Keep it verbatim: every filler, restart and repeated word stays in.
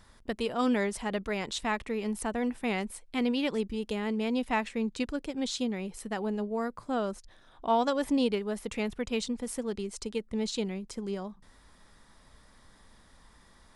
But the owners had a branch factory in southern France and immediately began manufacturing duplicate machinery so that when the war closed, all that was needed was the transportation facilities to get the machinery to Lille.